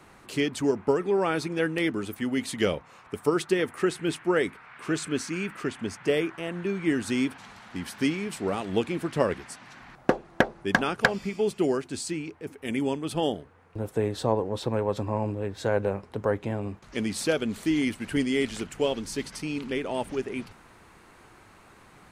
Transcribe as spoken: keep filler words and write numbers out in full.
Kids who were burglarizing their neighbors a few weeks ago. The first day of Christmas break, Christmas Eve, Christmas Day, and New Year's Eve, these thieves were out looking for targets. They'd knock on people's doors to see if anyone was home. If they saw that somebody wasn't home, they decided to, to break in. And these seven thieves between the ages of twelve and sixteen made off with a